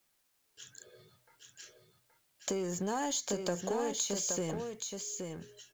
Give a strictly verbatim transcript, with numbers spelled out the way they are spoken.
ты знаешь что такое часы